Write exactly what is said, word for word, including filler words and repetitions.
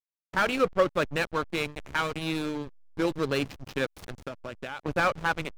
how do you approach like networking? How do you build relationships and stuff like that without having it